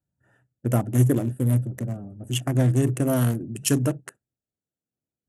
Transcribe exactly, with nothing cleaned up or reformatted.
بتاع بداية الألفينات وكده، ما فيش حاجة غير كده بتشدّك؟